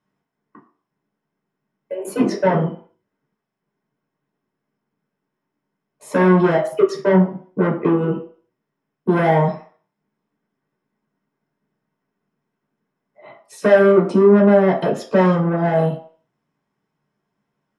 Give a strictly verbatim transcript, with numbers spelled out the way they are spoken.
It's fun. So yeah, sixth form would be yeah. So do you want to explain why?